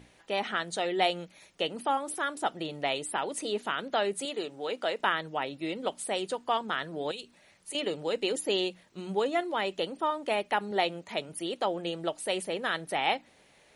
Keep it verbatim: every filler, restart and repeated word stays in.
嘅限聚令，警方三十年嚟首次反對支聯會舉辦維園六四燭光晚會。支聯會表示唔會因為警方嘅禁令停止悼念六四死難者。